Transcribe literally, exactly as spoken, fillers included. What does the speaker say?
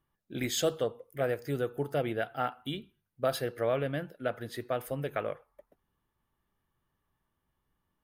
L'isòtop radioactiu de curta vida A I va ser probablement la principal font de calor.